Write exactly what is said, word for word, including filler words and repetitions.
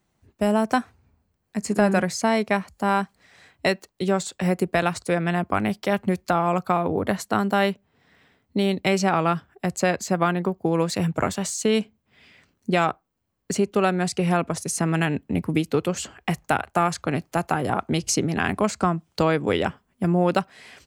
pelätä. Että sitä mm. ei tarvitse säikähtää. Että jos heti pelästyy ja menee paniikkiin, että nyt tämä alkaa uudestaan tai niin ei se ala. Että se, se vaan niin kuin kuuluu siihen prosessiin. Ja siitä tulee myöskin helposti semmoinen niin kuin vitutus, että taasko nyt tätä ja miksi minä en koskaan toivu ja, ja muuta.